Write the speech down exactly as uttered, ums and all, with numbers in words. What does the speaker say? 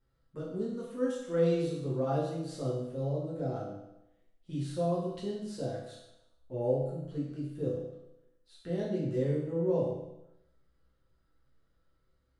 But when the first rays of the rising sun fell on the garden, he saw the tin sacks all completely filled, standing there in a row.